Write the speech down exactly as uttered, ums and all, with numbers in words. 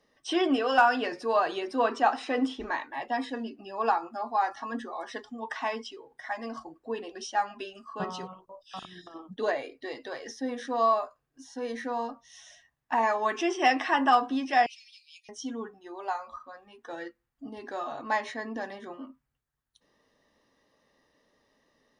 其实牛郎也做也做叫身体买卖，但是牛郎的话，他们主要是通过开酒，开那个很贵的一个香槟喝酒。嗯、对对对，所以说所以说，哎，我之前看到 B 站上有一个记录牛郎和那个那个卖身的那种